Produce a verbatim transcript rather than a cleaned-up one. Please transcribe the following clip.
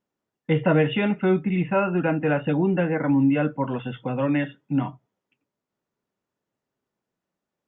Esta versión fue utilizada durante la Segunda Guerra Mundial por los escuadrones No.